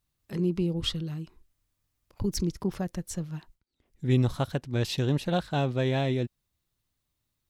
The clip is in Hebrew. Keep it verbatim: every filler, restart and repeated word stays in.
אני בירושלים, חוץ מתקופת הצבא. והיא נוכחת בשירים שלך, ההוויה היא